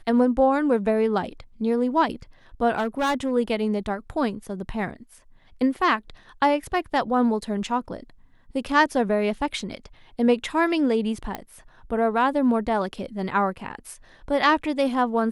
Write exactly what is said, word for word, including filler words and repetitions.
and when born were very light, nearly white, but are gradually getting the dark points of the parents. In fact, I expect that one will turn chocolate. The cats are very affectionate and make charming ladies' pets, but are rather more delicate than our cats. But after they have once